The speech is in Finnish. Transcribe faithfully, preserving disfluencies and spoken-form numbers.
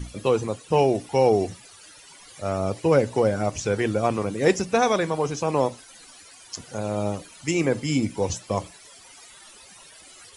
ja toisena Toukou, ää, Toekoe F C, Ville Annonen. Ja itse asiassa tähän väliin mä voisin sanoa ää, viime viikosta,